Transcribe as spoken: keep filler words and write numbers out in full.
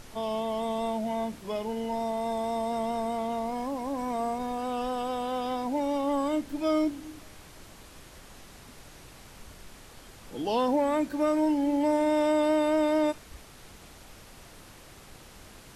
الله أكبر الله أكبر الله أكبر الله